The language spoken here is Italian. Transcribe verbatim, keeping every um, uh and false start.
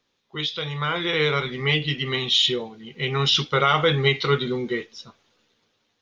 Questo animale era di medie dimensioni e non superava il metro di lunghezza.